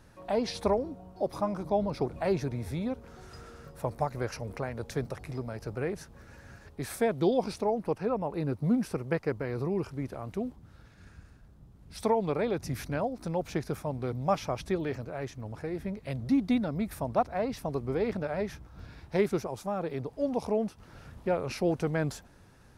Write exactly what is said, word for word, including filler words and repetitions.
ijsstroom op gang gekomen, een soort ijsrivier van pakweg zo'n kleine twintig kilometer breed. Is ver doorgestroomd tot helemaal in het Münsterbecken bij het Ruhrgebied aan toe. Stroomde relatief snel ten opzichte van de massa stilliggend ijs in de omgeving. En die dynamiek van dat ijs, van dat bewegende ijs, heeft dus als het ware in de ondergrond ja, een soortement